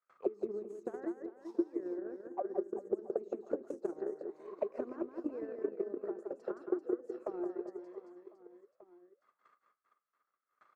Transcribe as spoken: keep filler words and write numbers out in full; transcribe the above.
is you would start here, or this is one place you could start, and come up here and go across the top of his heart,